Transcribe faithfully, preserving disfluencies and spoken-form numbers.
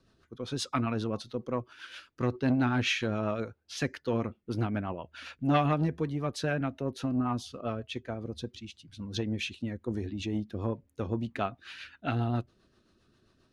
to si zanalyzovat, co to pro, pro ten náš sektor znamenalo. No a hlavně podívat se na to, co nás čeká v roce příštím. Samozřejmě všichni jako vyhlížejí toho, toho víka.